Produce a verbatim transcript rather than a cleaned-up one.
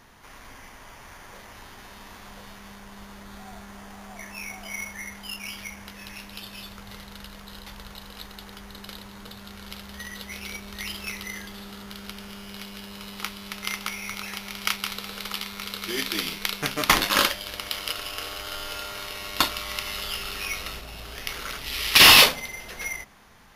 Juicy.